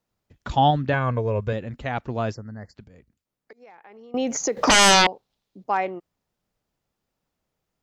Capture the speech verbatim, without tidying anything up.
calm down a little bit and capitalize on the next debate. Yeah, and he needs to call Biden